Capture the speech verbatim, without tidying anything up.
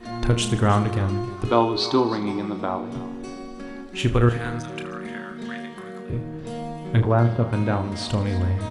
touched the ground again. The bell was still ringing in the valley. She put her hands up to her hair, breathing quickly, and glanced up and down the stony lane.